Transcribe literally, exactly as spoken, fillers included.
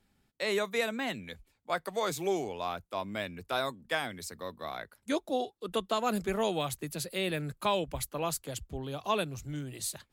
ei ole vielä mennyt. Vaikka voisi luulla, että on mennyt, tai on käynnissä koko aika. Joku tota, vanhempi rouva asti itse asiassa eilen kaupasta laskiaispullia alennusmyynnissä.